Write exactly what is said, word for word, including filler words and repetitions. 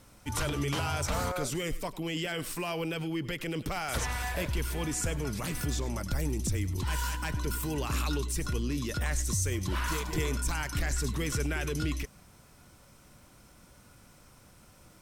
You telling me lies, cause we ain't fucking with yam flour whenever we baking them pies. A K forty-seven rifles on my dining table. Act the fool, a hollow tip will leave your ass disabled. The entire cast of Grey's Anatomy.